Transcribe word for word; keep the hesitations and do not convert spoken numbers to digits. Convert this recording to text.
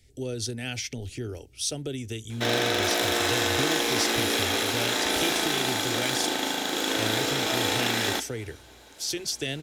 was a national hero, somebody that you know this country, that built this country, that patrioted the West, and ultimately hanged the traitor. Since then,